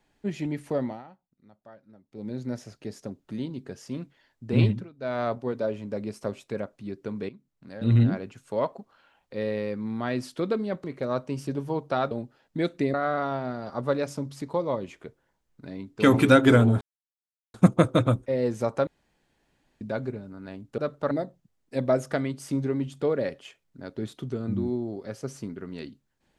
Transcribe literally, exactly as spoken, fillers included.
de me formar, na, na, pelo menos nessa questão clínica, assim, Uhum, dentro da abordagem da Gestalt terapia também, né, minha uhum, área de foco, é, mas toda a minha aplicação ela tem sido voltada, ao meu tempo, para avaliação psicológica, né, que é o então que eu dá grana. tô, é exatamente da grana, né, então da prana é basicamente síndrome de Tourette, né, eu tô Hum. estudando essa síndrome aí.